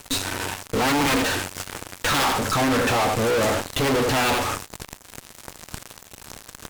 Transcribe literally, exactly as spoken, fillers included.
laminate top, countertop, or a tabletop